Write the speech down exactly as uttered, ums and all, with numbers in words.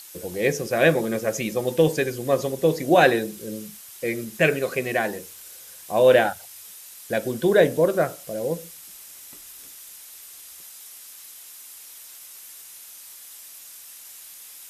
porque eso sabemos que no es así, somos todos seres humanos, somos todos iguales en, en términos generales. Ahora, ¿la cultura importa para vos?